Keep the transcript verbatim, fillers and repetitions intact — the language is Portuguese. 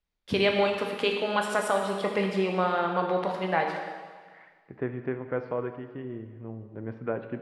Queria muito, fiquei com uma sensação de que eu perdi uma, uma boa oportunidade. E teve, teve um pessoal daqui que, não, da minha cidade que